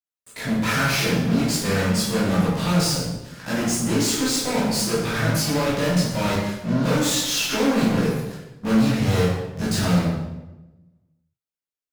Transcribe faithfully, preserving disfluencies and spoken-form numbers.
compassion you experience for another person. And it's this response that perhaps you identify most strongly with when you hear the term